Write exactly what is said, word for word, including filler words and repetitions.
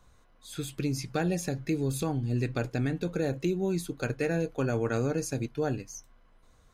Sus principales activos son el departamento creativo y su cartera de colaboradores habituales.